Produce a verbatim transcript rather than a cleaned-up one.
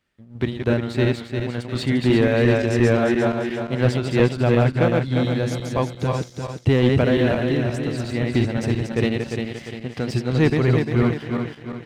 brindarnos es, unas posibilidades, ya sea en la sociedad, la marca y las pautas de ahí para allá de esta sociedad empiezan a ser diferentes. Entonces, no sé, por ejemplo,